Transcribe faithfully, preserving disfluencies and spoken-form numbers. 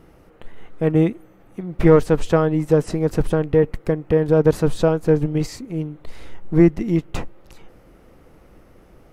Any impure substance is a single substance that contains other substances mixed in with it.